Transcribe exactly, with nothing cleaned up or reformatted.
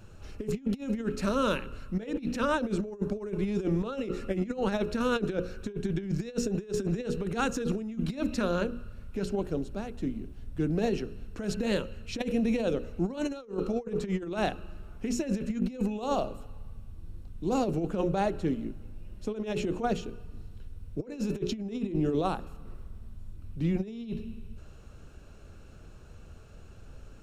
If you give your time, maybe time is more important to you than money, and you don't have time to, to, to do this and this and this. But God says when you give time, guess what comes back to you? Good measure, pressed down, shaken together, running over, poured into your lap. He says if you give love, love will come back to you. So let me ask you a question. What is it that you need in your life? Do you need